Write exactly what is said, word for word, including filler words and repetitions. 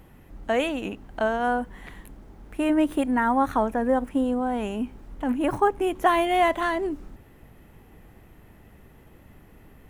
เอ้ยเออพี่ไม่คิดนะว่าเขาจะเลือกพี่เว้ยแต่พี่โคตรดีใจเลยอะทัน